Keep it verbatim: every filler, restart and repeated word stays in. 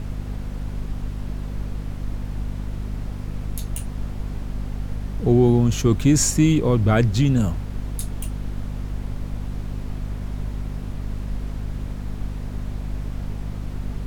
Òròǹṣòkí sí ọgbà jìnnà.